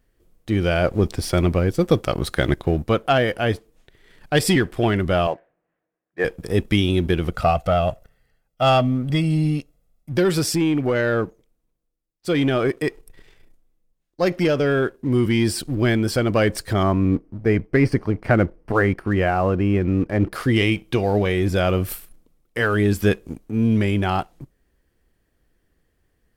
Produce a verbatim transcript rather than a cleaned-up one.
do that with the Cenobites. I thought that was kind of cool, but I, I, I see your point about it, it being a bit of a cop-out. Um, the, there's a scene where, so, you know, it, it, like the other movies, when the Cenobites come, they basically kind of break reality and, and create doorways out of areas that may not